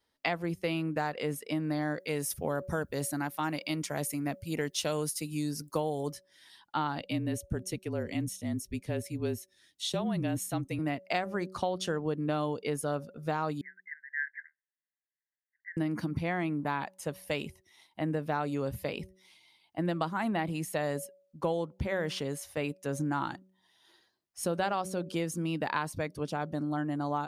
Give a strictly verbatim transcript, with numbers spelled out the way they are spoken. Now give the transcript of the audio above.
everything that is in there is for a purpose. And I find it interesting that Peter chose to use gold uh, in this particular instance, because he was showing us something that every culture would know is of value. And then comparing that to faith and the value of faith. And then behind that, he says, gold perishes, faith does not. So that also gives me the aspect, which I've been learning a lot